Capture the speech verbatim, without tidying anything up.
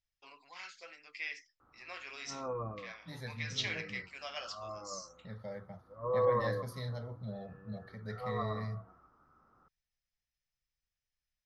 Uno como, ah, está lindo que es. Dice, no, yo lo hice. Que, Ah, Sí, se como que es siente chévere que, que uno haga las cosas. ah, epa, epa. Epa, ya después ah. tienes algo como, como que, de que